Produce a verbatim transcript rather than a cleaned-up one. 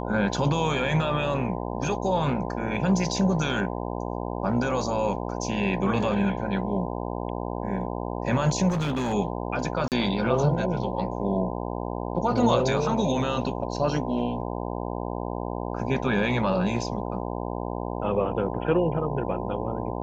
네, 저도 여행 가면 무조건 그 현지 친구들 만들어서 같이 놀러 다니는 편이고, 그 대만 친구들도 아직까지 연락하는 애들도 많고, 똑같은 것 같아요. 한국 오면 또 밥 사주고, 그게 또 여행의 맛 아니겠습니까? 아, 맞아요. 또 새로운 사람들 만나고 하는 게